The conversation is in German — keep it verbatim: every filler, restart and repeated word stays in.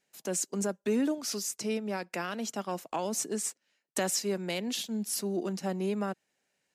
dass unser Bildungssystem ja gar nicht darauf aus ist, dass wir Menschen zu Unternehmern